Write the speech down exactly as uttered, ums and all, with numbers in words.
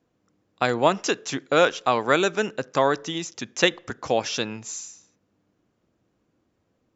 I wanted to urge our relevant authorities to take precautions